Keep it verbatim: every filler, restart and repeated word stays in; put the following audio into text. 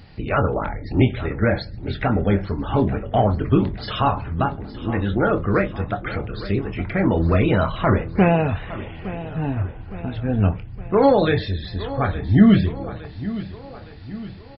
The otherwise neatly dressed has come away from home with odd boots, half buttons, and it is no great deduction to see that she came away in a hurry. Uh, uh, I suppose not. All this is, is quite amusing.